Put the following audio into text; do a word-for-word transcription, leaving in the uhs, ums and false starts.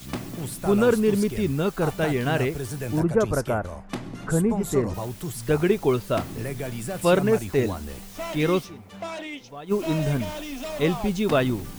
पुनर्निर्मिती न करता येणारे ऊर्जा प्रकार, खनिज तेल, दगडी कोळसा, फर्नेस तेल, केरोसिन, वायू इंधन, एलपीजी वायू,